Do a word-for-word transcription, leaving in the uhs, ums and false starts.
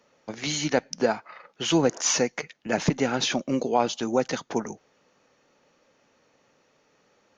Vízilabda Szövetség, la fédération hongroise de water-polo.